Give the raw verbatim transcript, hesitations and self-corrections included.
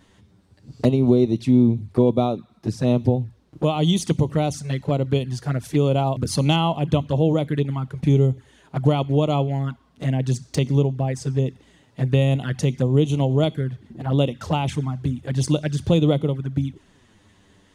Any way that you go about the sample? Well, I used to procrastinate quite a bit and just kind of feel it out. But so now I dump the whole record into my computer. I grab what I want, and I just take little bites of it. And then I take the original record, and I let it clash with my beat. I just let, I just play the record over the beat.